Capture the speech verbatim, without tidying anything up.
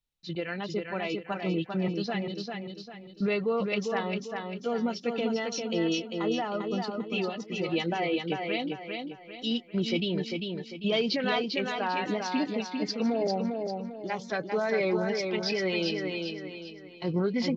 construyeron hace por ahí cuatro mil quinientos años. Luego están dos más pequeñas eh, al lado consecutivas, que serían la de Kefren y Miserino. Y adicional está la Esfinge, que es como la estatua de una especie de... Algunos dicen